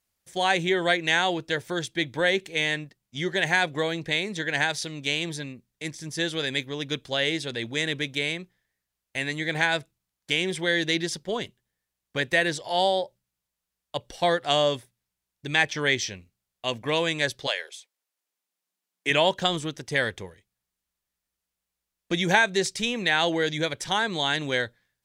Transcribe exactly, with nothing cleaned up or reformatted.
fly here right now with their first big break, and you're going to have growing pains. You're going to have some games and instances where they make really good plays or they win a big game, and then you're going to have games where they disappoint. But that is all a part of the maturation of growing as players. It all comes with the territory. But you have this team now where you have a timeline where